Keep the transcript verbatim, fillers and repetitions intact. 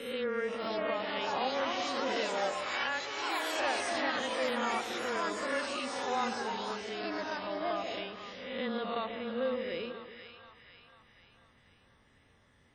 in the Buffy movie.